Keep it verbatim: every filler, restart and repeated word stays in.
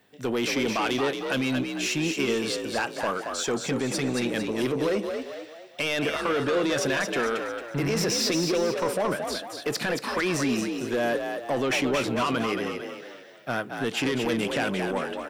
the way she embodied it. I mean, she is that part so convincingly and believably. And her ability as an actor, it is a singular performance. It's kind of crazy that, although she was nominated, uh, that she didn't win the Academy Award.